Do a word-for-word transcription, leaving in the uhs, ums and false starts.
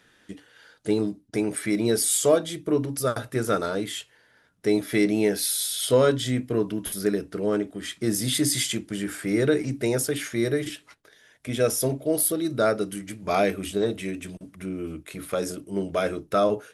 Tem, tem feirinhas só de produtos artesanais, tem feirinhas só de produtos eletrônicos. Existe esses tipos de feira e tem essas feiras que já são consolidadas do- de bairros, né? De, de- do- que faz num bairro tal.